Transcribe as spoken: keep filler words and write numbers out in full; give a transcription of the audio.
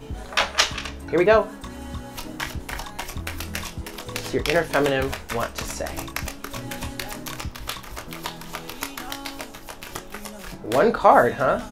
Here we go. What's your inner feminine want to say? One card, huh?